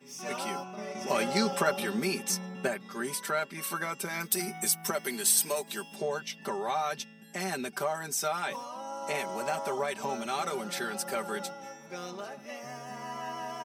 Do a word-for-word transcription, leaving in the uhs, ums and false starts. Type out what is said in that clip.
Thank you. While you prep your meats, that grease trap you forgot to empty is prepping to smoke your porch, garage, and the car inside. And without the right home and auto insurance coverage,